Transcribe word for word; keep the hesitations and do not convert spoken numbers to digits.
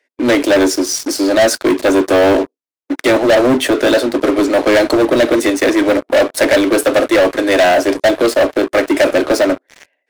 No, y claro, eso es, eso es un asco y tras de todo quieren jugar mucho todo el asunto, pero pues no juegan como con la conciencia de decir, bueno, voy a sacar algo de esta partida, voy a aprender a hacer tal cosa, voy a practicar tal cosa, no.